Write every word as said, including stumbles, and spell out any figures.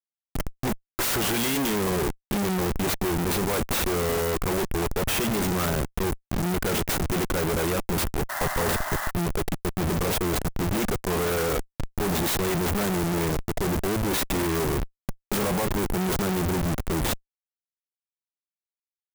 К сожалению, именно если называть кого-то вот вообще не зная, то, мне кажется, велика вероятность попасть на таких недобросовестных людей, которые, пользуясь своими знаниями в какой-либо области, зарабатывают на незнании других.